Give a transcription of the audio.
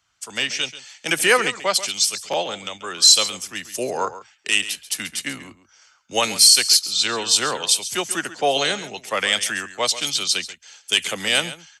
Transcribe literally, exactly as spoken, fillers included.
information. And if you have any questions, the call-in number is seven three four, eight two two, one six zero zero. So feel free to call in. We'll try to answer your questions as they, they come in.